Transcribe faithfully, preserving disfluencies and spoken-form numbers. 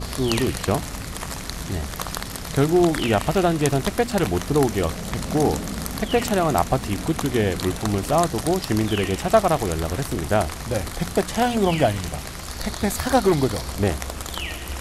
수도 있죠. 네. 결국 이 아파트 단지에선 택배차를 못 들어오게 했고, 택배 차량은 아파트 입구 쪽에 물품을 쌓아두고 주민들에게 찾아가라고 연락을 했습니다. 네, 택배 차량이 그런 게 아닙니다. 택배사가 그런 거죠. 네.